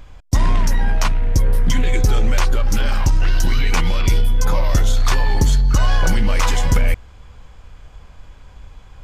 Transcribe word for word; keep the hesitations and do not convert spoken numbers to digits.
You niggas done messed up now. We getting money, cars, clothes, and we might just bang.